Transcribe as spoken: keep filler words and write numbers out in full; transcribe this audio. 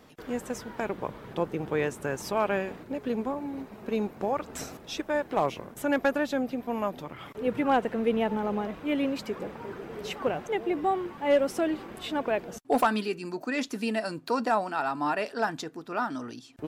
Este superbă. Tot timpul este soare, ne plimbăm prin port și pe plajă. Să ne petrecem timpul în natură. E prima dată când vin iarna la mare. E liniștită și curat. Ne plimbăm, aerosoli și înapoi acasă. O familie din București vine întotdeauna la mare la începutul anului.